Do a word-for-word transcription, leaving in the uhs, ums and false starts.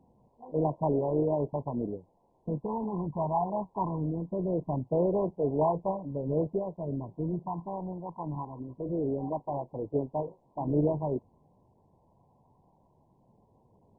de la calidad de vida de esa familia. Entonces nos encargamos los corregimientos de San Pedro, Teguata, Venecia, San Martín y Santo Domingo con mejoramientos de vivienda para trescientas familias habitantes.